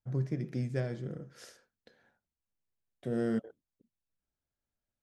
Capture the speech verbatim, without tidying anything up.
beauté des paysages. euh, de-